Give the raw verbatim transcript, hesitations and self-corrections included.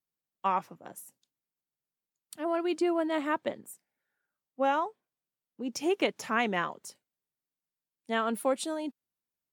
off of us. And what do we do when that happens? Well, we take a time out. Now, unfortunately,